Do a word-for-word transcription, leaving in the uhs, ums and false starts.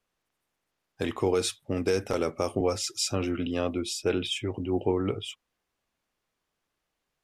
Elle correspondait à la paroisse Saint-Julien de Celles-sur-Dourol.